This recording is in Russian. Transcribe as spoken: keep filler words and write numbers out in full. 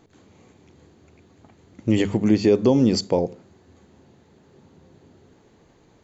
я куплю тебе дом не спал